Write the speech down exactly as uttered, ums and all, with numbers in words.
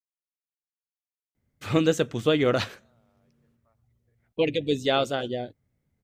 Donde se puso a llorar. Porque pues ya, o sea, ya.